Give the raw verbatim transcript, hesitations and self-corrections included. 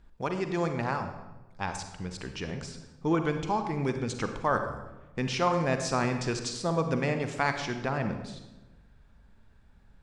"What are you doing now?" asked Mister Jenks, who had been talking with Mister Parker and showing that scientist some of the manufactured diamonds.